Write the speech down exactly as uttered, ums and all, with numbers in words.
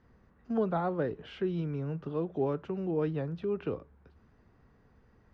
穆达伟是一名德国-中国研究者。